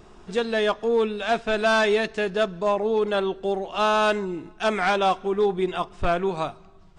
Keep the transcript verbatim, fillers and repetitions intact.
جل يقول: أفلا يتدبرون القرآن أم على قلوب أقفالها.